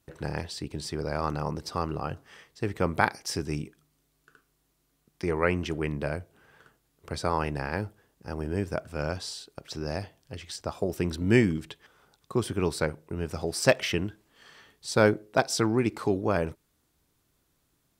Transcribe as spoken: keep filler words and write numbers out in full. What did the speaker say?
now, so you can see where they are now on the timeline. So if you come back to the the arranger window, press I now, and we move that verse up to there. As you can see, the whole thing's moved. Of course, we could also remove the whole section. So that's a really cool way.